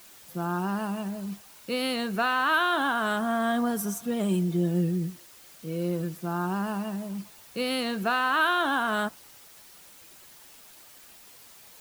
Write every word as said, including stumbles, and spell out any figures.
If I, if I was a stranger, if I, if I